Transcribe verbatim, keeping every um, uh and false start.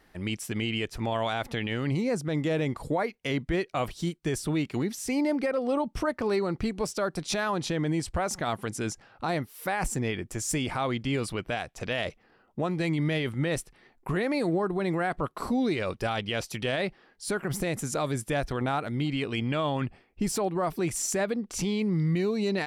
and meets the media tomorrow afternoon. He has been getting quite a bit of heat this week, and we've seen him get a little prickly when people start to challenge him in these press conferences. I am fascinated to see how he deals with that today. One thing you may have missed, Grammy award-winning rapper Coolio died yesterday. Circumstances of his death were not immediately known. He sold roughly seventeen million